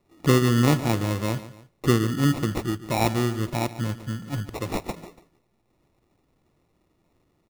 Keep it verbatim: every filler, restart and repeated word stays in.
They will know, however, during infancy babble without making and question.